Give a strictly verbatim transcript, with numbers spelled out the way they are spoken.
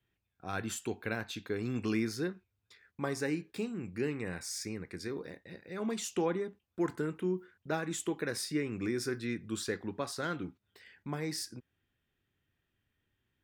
aristocrática inglesa, mas aí quem ganha a cena, quer dizer, é, é uma história, portanto, da aristocracia inglesa de, do século passado, mas